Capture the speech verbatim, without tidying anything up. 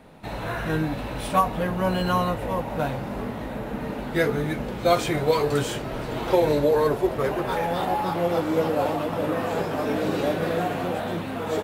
and stopped it running on a footplate. Yeah, but you, last thing you wanted was cold and water on a footplate, wouldn't you?